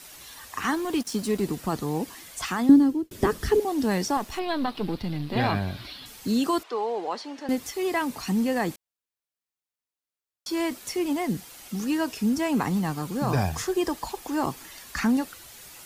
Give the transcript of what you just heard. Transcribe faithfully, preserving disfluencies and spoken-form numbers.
아무리 지지율이 높아도 사 년하고 딱 한 번 더 해서 팔 년밖에 못 했는데요. 네. 이것도 워싱턴의 트리랑 관계가 있 시의 트리는 무게가 굉장히 많이 나가고요. 네. 크기도 컸고요. 강력